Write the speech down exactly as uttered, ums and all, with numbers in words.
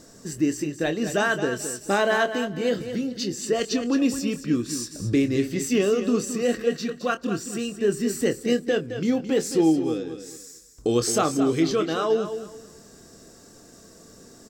descentralizadas para atender vinte e sete municípios, beneficiando cerca de quatrocentas e setenta mil pessoas. O SAMU Regional